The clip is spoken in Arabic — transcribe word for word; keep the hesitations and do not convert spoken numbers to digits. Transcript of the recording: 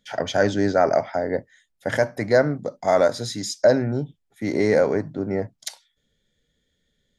مش مش عايزه يزعل او حاجه. فخدت جنب على اساس يسالني في ايه او ايه الدنيا.